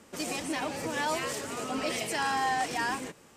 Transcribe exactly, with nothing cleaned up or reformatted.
Die werkt nou ook vooral om echt uh, ja,